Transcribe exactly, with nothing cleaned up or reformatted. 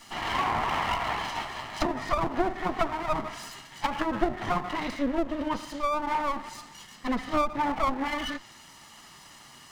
so good for the roads. After a big showcase, we moved into a small house. And a small town called Magic.